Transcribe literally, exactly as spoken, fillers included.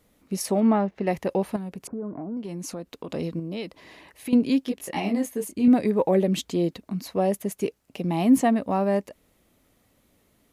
wieso man vielleicht eine offene Beziehung eingehen sollte oder eben nicht, finde ich, gibt es eines, das immer über allem steht. Und zwar ist das die gemeinsame Arbeit